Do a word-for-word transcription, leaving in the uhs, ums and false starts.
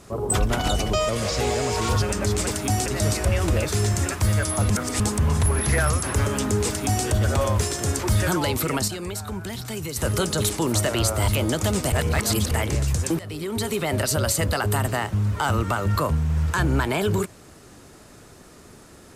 Barcelona ha d'adoptar una sèrie de mesures que les impossibles amb la informació més completa i des de tots els punts de vista, que no te'n perd l'èxit tall. De dilluns a divendres a les set de la tarda, al Balcó, amb Manel Bur...